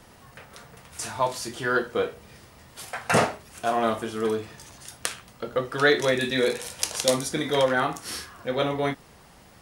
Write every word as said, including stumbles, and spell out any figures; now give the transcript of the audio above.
to help secure it, but I don't know if there's really a, a great way to do it. So I'm just going to go around, and what I'm going